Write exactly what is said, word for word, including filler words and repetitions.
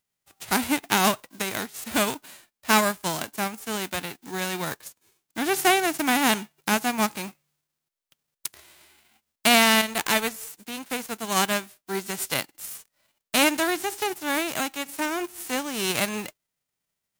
Try it out. They are so powerful. It sounds silly, but it really works. I was just saying this in my head as I'm walking. And I was being faced with a lot of resistance. And the resistance, right? Like, it sounds silly. And